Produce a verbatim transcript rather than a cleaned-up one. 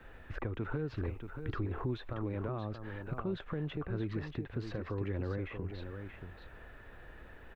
Scout of Hursley, between whose family and ours a close friendship has existed for several generations.